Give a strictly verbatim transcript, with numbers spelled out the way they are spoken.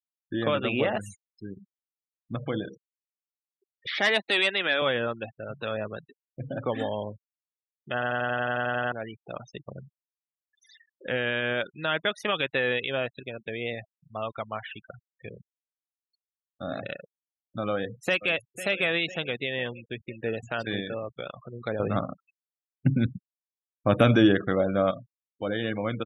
Sí, ¿Juego de guías? Sí. No spoilers. Ya lo estoy viendo y me voy de dónde está, no te voy a mentir. Como una lista, básicamente. Eh, no, el próximo que te iba a decir que no te vi es Madoka Mágica. Que, ah, eh, no lo vi. Sé que sé que dicen que tiene un twist interesante sí. y todo, pero nunca lo vi. No. Bastante viejo igual, no. Por ahí en el momento